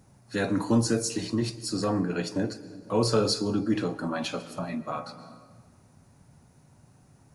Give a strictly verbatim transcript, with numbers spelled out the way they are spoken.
werden grundsätzlich nicht zusammengerechnet, außer es wurde Gütergemeinschaft vereinbart.